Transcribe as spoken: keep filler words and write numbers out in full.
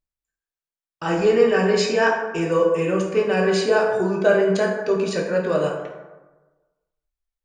Aienen harresia edo Erosten harresia judutarrentzat toki sakratua da.